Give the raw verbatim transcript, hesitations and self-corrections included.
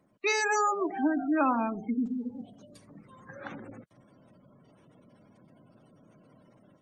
Get him,